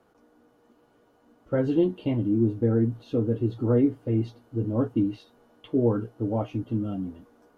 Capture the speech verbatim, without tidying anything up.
President Kennedy was buried so that his grave faced the northeast, toward the Washington Monument.